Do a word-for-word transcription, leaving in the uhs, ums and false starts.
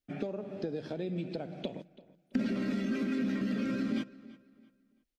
Te dejaré mi tractor.